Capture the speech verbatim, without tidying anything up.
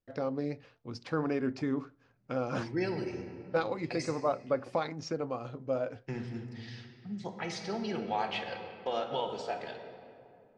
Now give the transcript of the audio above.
on me was Terminator two. Uh, really? Not what you think I, of about like fine cinema, but mm-hmm. I still need to watch it. But well, the second.